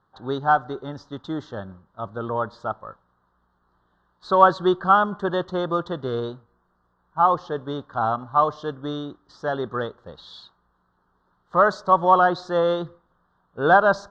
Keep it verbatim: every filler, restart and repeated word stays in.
we have the institution of the Lord's Supper. So as we come to the table today, how should we come? How should we celebrate this? First of all, I say, let us